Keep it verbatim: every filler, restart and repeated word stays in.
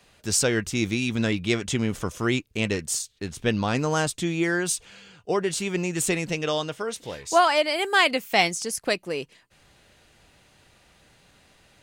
to sell your T V, even though you gave it to me for free, and it's it's been mine the last two years? Or did she even need to say anything at all in the first place? Well, and in my defense, just quickly,